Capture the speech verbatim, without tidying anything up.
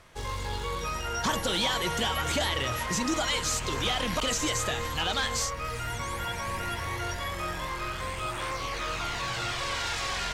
Harto ya de trabajar, y sin duda de estudiar, que es fiesta, nada más.